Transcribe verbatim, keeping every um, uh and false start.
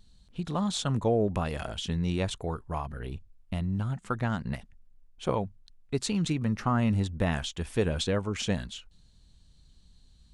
He'd lost some gold by us in the escort robbery and not forgotten it, so it seems he'd been trying his best to fit us ever since.